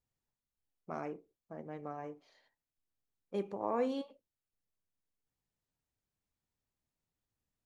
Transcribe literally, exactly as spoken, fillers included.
mai, mai, mai, mai. E poi,